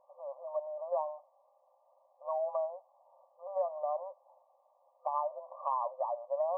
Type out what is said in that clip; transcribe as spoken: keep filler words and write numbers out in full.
เห็นเพลงวันนี้หรือยังรู้ไหมเรื่องนั้นกลายเป็นข่าวใหญ่ไปแล้ว